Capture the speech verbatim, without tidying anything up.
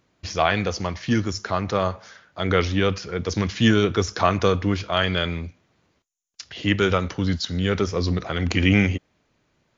sein, dass man viel riskanter engagiert, dass man viel riskanter durch einen Hebel dann positioniert ist, also mit einem geringen Hebel